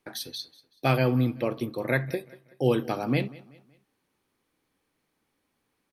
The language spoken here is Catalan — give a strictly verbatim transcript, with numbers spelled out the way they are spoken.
taxes, paga un import incorrecte o el pagament